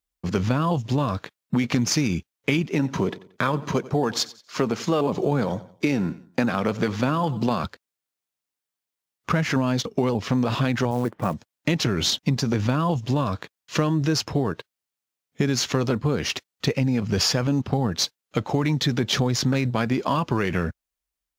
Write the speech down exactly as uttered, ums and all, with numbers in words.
of the valve block, we can see eight input-output ports for the flow of oil in and out of the valve block. Pressurized oil from the hydraulic pump enters into the valve block from this port. It is further pushed to any of the seven ports, according to the choice made by the operator.